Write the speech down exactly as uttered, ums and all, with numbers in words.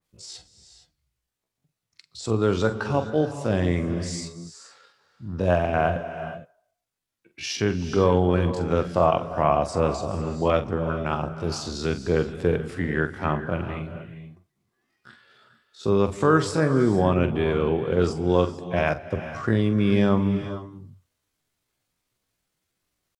So there's a couple things that should go into the thought process on whether or not this is a good fit for your company. So the first thing we want to do is look at the premium